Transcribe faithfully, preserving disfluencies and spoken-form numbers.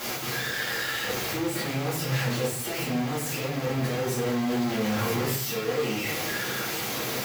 Feels we also have the second most game windows in the history.